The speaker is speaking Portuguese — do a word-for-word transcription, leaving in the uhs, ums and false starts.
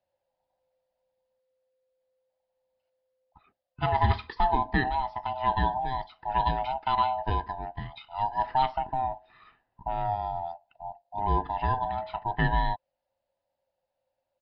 É, mas eu acho que você volta imenso, tem que jogar algum, tipo, jogar o dia inteiro aí em volta, de repente. Eu, eu fui assim com o, o LoL que eu jogo, né? Tipo, eu pego